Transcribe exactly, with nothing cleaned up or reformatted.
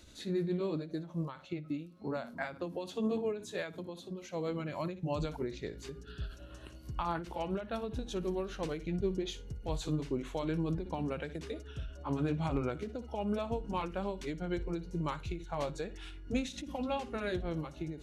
চিনি দিলেও ওদেরকে যখন মাখিয়ে দিই ওরা এত পছন্দ করেছে, এত পছন্দ, সবাই মানে অনেক মজা করে খেয়েছে। আর কমলাটা হচ্ছে ছোট বড় সবাই কিন্তু বেশ পছন্দ করি, ফলের মধ্যে কমলাটা খেতে আমাদের ভালো লাগে। তো কমলা হোক মালটা হোক এভাবে করে যদি মাখিয়ে খাওয়া যায়, মিষ্টি কমলাও আপনারা এভাবে মাখিয়ে